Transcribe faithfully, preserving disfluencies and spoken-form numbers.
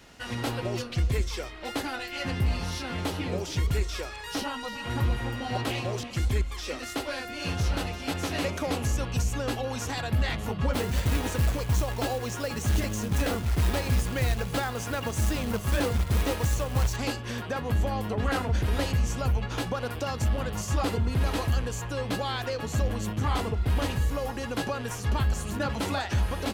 Motion picture. All kind of enemies trying to kill. Motion picture. Trauma be coming from all angles. Motion picture. In this web, he ain't trying to get taken. They call him Silky Slim, always had a knack for women. He was a quick talker, always laid his kicks and did him. Ladies, man, the balance never seemed to fit him. There was so much hate that revolved around him. Ladies love him, but the thugs wanted to slug him. He never understood why there was always a problem. Money flowed in abundance, his pockets was never flat. But the